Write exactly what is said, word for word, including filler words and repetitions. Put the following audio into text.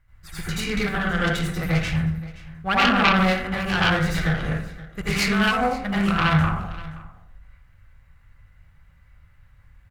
for two different approaches to fiction, one normative and the other descriptive, the fiction novel and the I novel.